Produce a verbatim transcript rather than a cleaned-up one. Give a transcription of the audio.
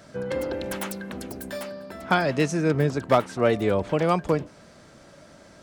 Hi, this is the Music Box Radio forty-one point